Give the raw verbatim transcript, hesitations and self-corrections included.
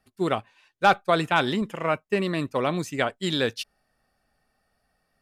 cultura, l'attualità, l'intrattenimento, la musica, il